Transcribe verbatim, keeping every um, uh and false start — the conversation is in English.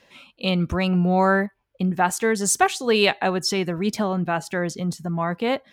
in bring more investors, especially I would say the retail investors, into the market